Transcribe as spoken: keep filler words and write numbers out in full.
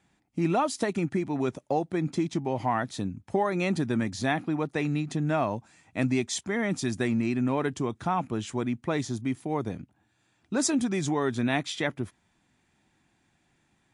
He loves taking people with open, teachable hearts and pouring into them exactly what they need to know and the experiences they need in order to accomplish what He places before them. Listen to these words in Acts chapter